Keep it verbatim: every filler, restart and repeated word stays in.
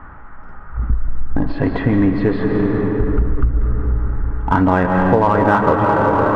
let's say two meters, and I apply that up